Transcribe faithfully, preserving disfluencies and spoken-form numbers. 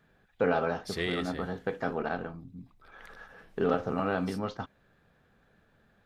Pero la verdad es que fue Sí, una sí. cosa espectacular. El Barcelona ahora mismo está